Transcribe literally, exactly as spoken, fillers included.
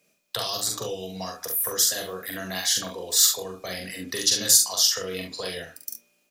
Dodd's goal marked the first ever international goal scored by an Indigenous Australian player.